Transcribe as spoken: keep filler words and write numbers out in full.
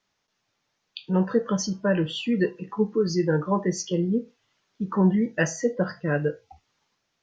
L'entrée principale au sud est composée d'un grand escalier qui conduit à sept arcades.